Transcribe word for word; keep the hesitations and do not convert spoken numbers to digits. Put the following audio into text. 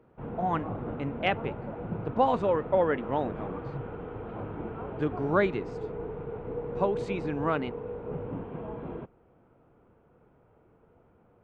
on an epic. The ball's already rolling, homies. The greatest postseason run in